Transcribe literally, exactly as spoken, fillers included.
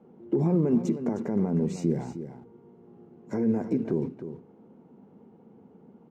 Tuhan menciptakan manusia. Karena itu